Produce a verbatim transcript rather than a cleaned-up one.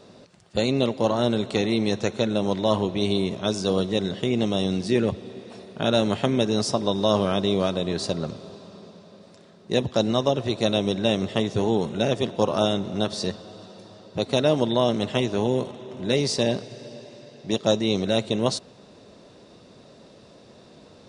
فإن القرآن الكريم يتكلم الله به عز وجل حينما ينزله على محمد صلى الله عليه وعلى آله وسلم. يبقى النظر في كلام الله من حيث هو لا في القرآن نفسه، فكلام الله من حيث هو ليس بقديم لكن وصف